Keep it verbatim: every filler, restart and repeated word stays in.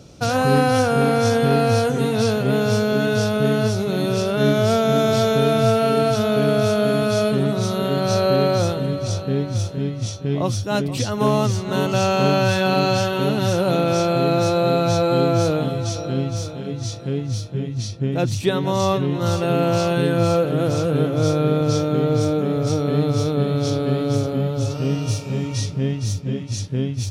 آخت کمان نلایا قد کمان نلایا